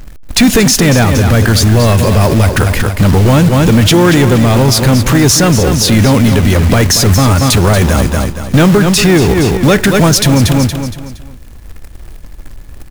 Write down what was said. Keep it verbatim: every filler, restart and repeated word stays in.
Two things stand out that bikers love about Lectric. Number one, the majority of their models come pre-assembled, so you don't need to be a bike savant to ride them. Number two, Lectric wants to